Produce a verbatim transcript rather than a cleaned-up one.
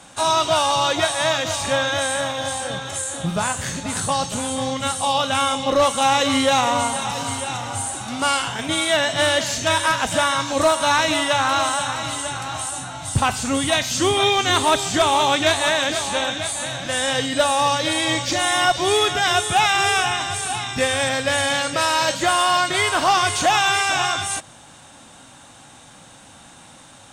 آقای عشق وقتی خاتون عالم رقیه معنی عشق اعظم رقیه پس روی شونه ها جای عشق لیلایی که بوده به دل مجانین حاکم